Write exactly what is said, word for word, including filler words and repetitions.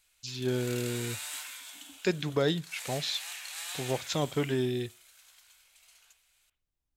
dis euh... peut-être Dubaï, je pense, pour voir un peu les